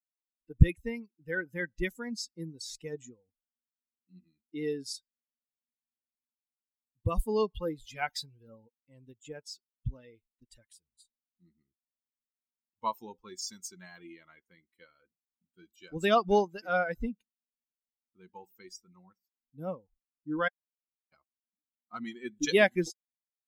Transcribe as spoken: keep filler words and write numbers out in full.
The big thing, their their difference in the schedule mm-hmm. is Buffalo plays Jacksonville and the Jets play the Texans. Mm-hmm. Buffalo plays Cincinnati, and I think uh, the Jets. Well, they all, well, the, uh, I think they both face the North. No, you're right. Yeah, I mean, it. Yeah, because